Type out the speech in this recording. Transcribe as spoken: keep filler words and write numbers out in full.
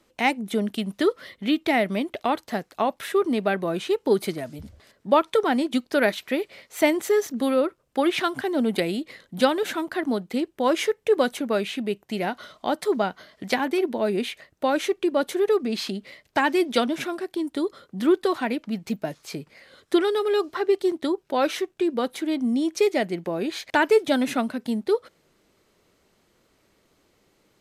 একজন কিন্তু রিটায়ারমেন্ট অর্থাৎ অবসর নেবার বয়সে পৌঁছে যাবেন। বর্তমানে যুক্তরাষ্ট্রে সেন্সাস ব্যুরোর পরিসংখ্যান অনুযায়ী জনসংখ্যার মধ্যে পঁয়ষট্টি বছর বয়সী ব্যক্তিরা অথবা যাদের বয়স পঁয়ষট্টি বছরেরও বেশি, তাদের জনসংখ্যা কিন্তু দ্রুত হারে বৃদ্ধি পাচ্ছে। তুলনামূলকভাবে কিন্তু পঁয়ষট্টি বছরের নিচে যাদের বয়স, তাদের জনসংখ্যা কিন্তু